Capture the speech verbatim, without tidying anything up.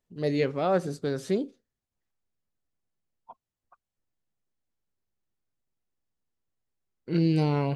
medieval, essas coisas assim? Não.